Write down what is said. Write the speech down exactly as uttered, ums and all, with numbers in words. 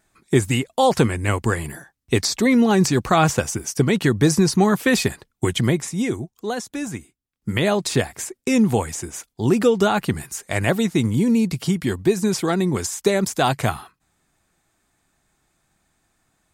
is the ultimate no-brainer. It streamlines your processes to make your business more efficient, which makes you less busy. Mail checks, invoices, legal documents, and everything you need to keep your business running with Stamps dot com.